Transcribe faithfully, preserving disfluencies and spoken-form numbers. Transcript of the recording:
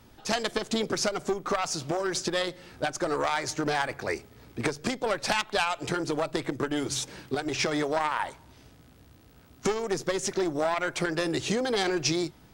ten to fifteen percent of food crosses borders today. That's going to rise dramatically because people are tapped out in terms of what they can produce. Let me show you why. Food is basically water turned into human energy